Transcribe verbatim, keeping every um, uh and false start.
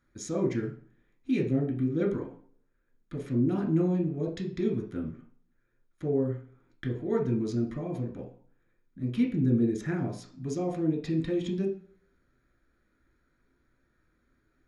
A soldier, he had learned to be liberal, but from not knowing what to do with them, for to hoard them was unprofitable, and keeping them in his house was offering a temptation to